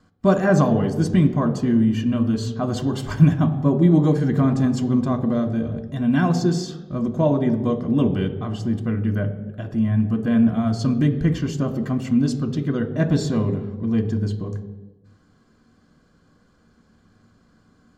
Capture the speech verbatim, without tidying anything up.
But as always, this being part two, you should know this how this works by now. But we will go through the contents. We're going to talk about the, an analysis of the quality of the book a little bit. Obviously, it's better to do that at the end. But then uh, some big picture stuff that comes from this particular episode related to this book.